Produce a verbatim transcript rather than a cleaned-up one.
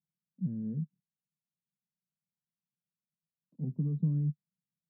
Evet. Okula sonra hiç